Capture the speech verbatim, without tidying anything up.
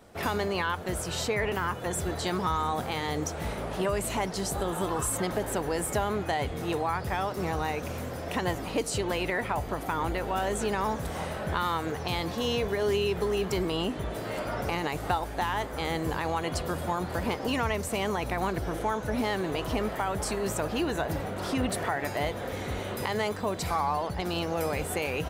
Come in the office, he shared an office with Jim Hall, and he always had just those little snippets of wisdom that you walk out and you're like, kind of hits you later how profound it was, you know. Um, and he really believed in me, and I felt that, and I wanted to perform for him. You know what I'm saying? Like, I wanted to perform for him and make him proud too, so he was a huge part of it. And then Coach Hall, I mean, what do I say?